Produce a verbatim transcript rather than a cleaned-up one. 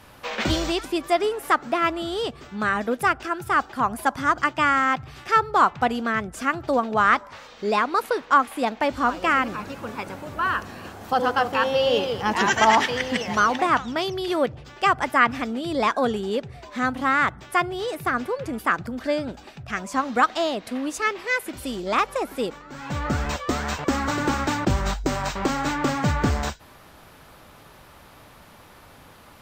อิงริชฟีเจอริ่งสัปดาห์นี้มารู้จักคำศัพท์ของสภาพอากาศคำบอกปริมาณช่างตวงวัดแล้วมาฝึกออกเสียงไปพร้อมกันที่คนไทยจะพูดว่าฟอโตกราฟีถูกต้องเมาส์แบบไม่มีหยุดกับอาจารย์ฮันนี่และโอลิฟห้ามพลาดจันนี้สามทุ่มถึงสามทุ่มครึ่งทางช่องบล็อก A ทูวิชั่นห้าสิบสี่และเจ็ดสิบ